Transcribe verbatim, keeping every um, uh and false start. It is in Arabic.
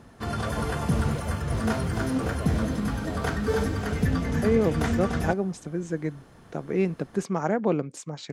أيوه بالضبط، حاجة مستفزة جدًا. طب إيه، أنت بتسمع راب والّا ما بتسمعش